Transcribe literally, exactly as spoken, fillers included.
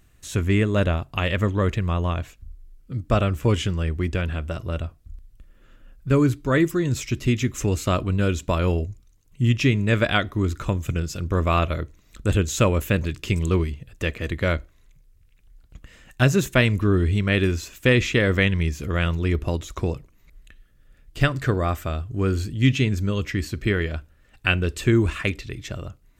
severe letter I ever wrote in my life. But unfortunately, we don't have that letter. Though his bravery and strategic foresight were noticed by all, Eugene never outgrew his confidence and bravado that had so offended King Louis a decade ago. As his fame grew, he made his fair share of enemies around Leopold's court. Count Carafa was Eugene's military superior, and the two hated each other.